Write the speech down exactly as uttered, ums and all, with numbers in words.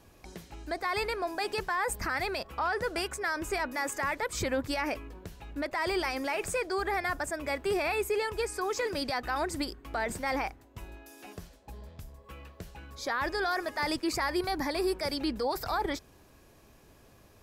मिताली ने मुंबई के पास थाने में ऑल द बेक्स नाम से अपना स्टार्टअप शुरू किया है। मिताली लाइमलाइट से दूर रहना पसंद करती है, इसीलिए उनके सोशल मीडिया अकाउंट्स भी पर्सनल है। शार्दुल और मिताली की शादी में भले ही करीबी दोस्त और